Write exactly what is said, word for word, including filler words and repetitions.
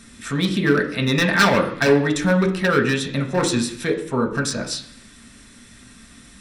For me here, and in an hour I will return with carriages and horses fit for a princess.